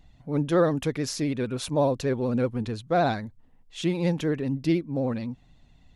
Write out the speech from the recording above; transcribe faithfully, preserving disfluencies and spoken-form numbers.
When Durham took his seat at a small table and opened his bag, she entered in deep mourning.